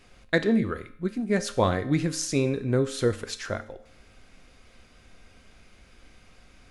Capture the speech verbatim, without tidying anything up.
At any rate, we can guess why we have seen no surface travel.